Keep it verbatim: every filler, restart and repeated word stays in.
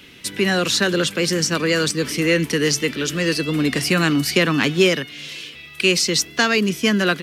Espina dorsal de los países desarrollados de Occidente desde que los medios de comunicación anunciaron ayer que se estaba iniciando la